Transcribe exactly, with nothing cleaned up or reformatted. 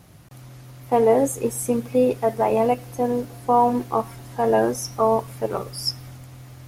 Fellers is simply a dialectal form of Fellers or Fellows.